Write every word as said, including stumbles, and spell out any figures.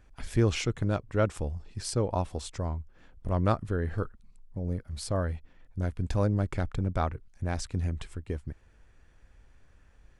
I feel shooken up dreadful. He's so awful strong. But I'm not very hurt, only I'm sorry, and I've been telling my captain about it and asking him to forgive me.